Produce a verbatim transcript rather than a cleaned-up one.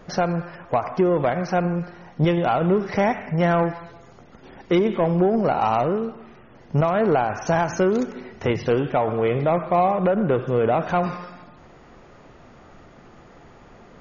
sanh hoặc chưa vãng sanh nhưng ở nước khác nhau. Ý con muốn là ở nói là xa xứ thì sự cầu nguyện đó có đến được người đó không?